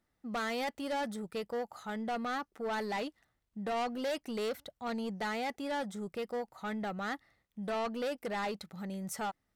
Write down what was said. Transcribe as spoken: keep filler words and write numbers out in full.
बायाँतिर झुकेको खण्डमा प्वाललाई dogleg left अनि दायाँतिर झुकेको खण्डमा डगलेग राइट भनिन्छ।